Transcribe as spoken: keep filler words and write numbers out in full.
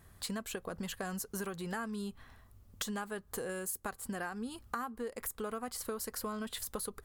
ci na przykład mieszkając z rodzinami, czy nawet z partnerami, aby eksplorować swoją seksualność w sposób